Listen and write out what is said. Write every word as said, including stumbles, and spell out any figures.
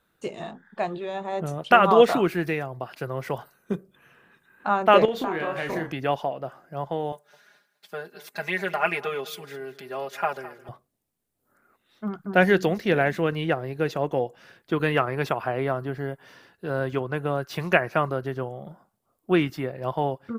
点，感觉还挺、呃、大多数是这样吧，只能说啊，大多数人还是比较好的，然后肯定是哪里都有素质比较差的人嘛。嗯，但是总体来说，你养一个小狗就跟养一个小孩一样，就是呃有那个情感上的这种慰藉，然后